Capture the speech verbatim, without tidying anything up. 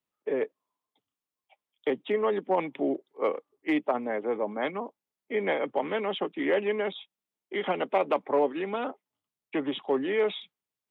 Ε, εκείνο λοιπόν που ε, ήταν δεδομένο είναι επομένως ότι οι Έλληνες είχαν πάντα πρόβλημα και δυσκολίες